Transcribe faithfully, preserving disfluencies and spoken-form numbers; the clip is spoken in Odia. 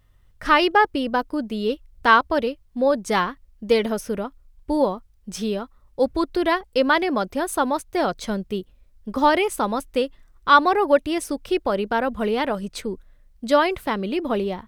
ଖାଇବା ପିଇବାକୁ ଦିଏ, ତା'ପରେ ମୋ ଯାଆ, ଦେଢ଼ଶୁର, ପୁଅ, ଝିଅ ଓ ପୁତୁରା ଏମାନେ ମଧ୍ୟ ସମସ୍ତେ ଅଛନ୍ତି । ଘରେ ସମସ୍ତେ ଆମର ଗୋଟିଏ ସୁଖୀ ପରିବାର ଭଳିଆ ରହିଛୁ, ଜଏଣ୍ଟ ଫ୍ୟାମିଲି ଭଳିଆ ।